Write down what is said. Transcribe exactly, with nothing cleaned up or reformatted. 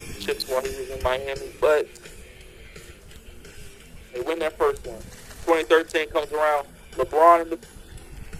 Chips Warriors in Miami, but they win their first one. twenty thirteen comes around. LeBron and the